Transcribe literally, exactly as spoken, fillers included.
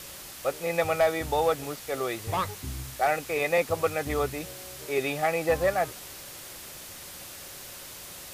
પત્નીને મનાવી બહુ જ મુશ્કેલ હોય છે, કારણ કે એને ખબર નથી હોતી એ રિહાણી જે છે ને